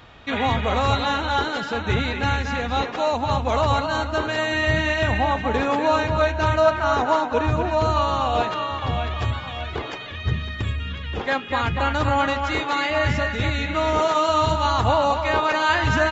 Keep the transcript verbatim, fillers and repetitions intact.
હોંભળો ના સદીના સેવકો હોંભળો ના તમે હોંભળ્યું હોય કોઈ દાડો ના હોંભળ્યું હોય કે પાટણ રોણચી વાય સદીનો વાહો કેવરાય છે